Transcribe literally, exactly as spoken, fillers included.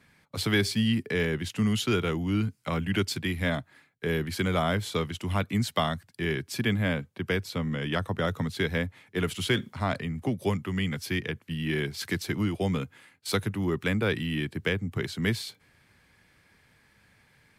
Og så vil jeg sige, øh, hvis du nu sidder derude og lytter til det her, øh, vi sender live, så hvis du har et indspark øh, til den her debat, som øh, Jakob og jeg kommer til at have, eller hvis du selv har en god grund, du mener til, at vi øh, skal tage ud i rummet, så kan du øh, blande dig i debatten på sms